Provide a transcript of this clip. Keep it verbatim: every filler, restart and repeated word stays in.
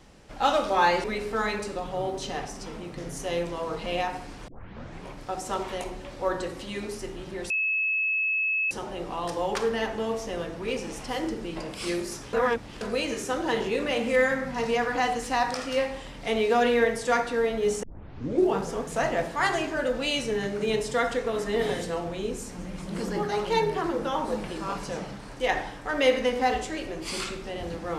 Otherwise, referring to the whole chest, if you can say lower half of something, or diffuse, if you hear something all over that lobe, say like wheezes tend to be diffuse. Or wheezes, sometimes you may hear, have you ever had this happen to you? And you go to your instructor and you say, ooh, I'm so excited, I finally heard a wheeze, and then the instructor goes in and there's no wheeze. Because well, they can come and go with people too. Yeah, or maybe they've had a treatment since you've been in the room.